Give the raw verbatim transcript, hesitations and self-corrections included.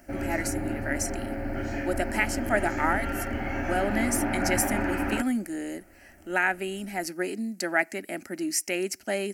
Patterson University. With a passion for the arts, wellness, and just simply feeling good, Lavigne has written, directed, and produced stage plays